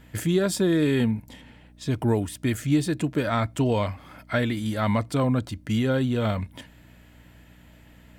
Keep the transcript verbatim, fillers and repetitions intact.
Fia se se gross be fia se tupe atoa aile I amatau na tipia ia